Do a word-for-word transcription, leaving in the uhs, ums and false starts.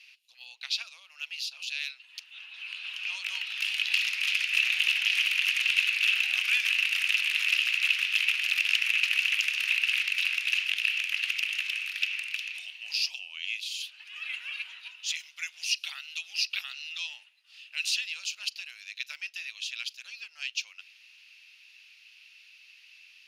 como casado en una misa, o sea, él... No, no... Hombre... ¿Cómo sois? Siempre buscando, buscando. En serio, es un asteroide, que también te digo, si el asteroide no ha hecho nada...